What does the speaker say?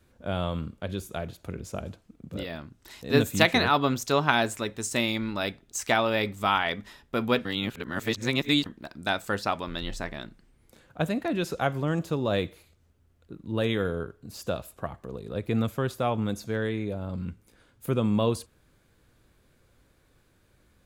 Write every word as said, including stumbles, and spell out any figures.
Um, I just I just put it aside. But yeah, the, the second album still has like the same like Scallywag vibe, but what were you Murphy that first album and your second? I think I just I've learned to like layer stuff properly. Like in the first album, it's very um, for the most